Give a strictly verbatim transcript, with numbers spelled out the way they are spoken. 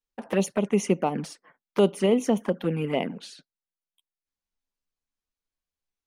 tres participants, tots ells estatunidencs.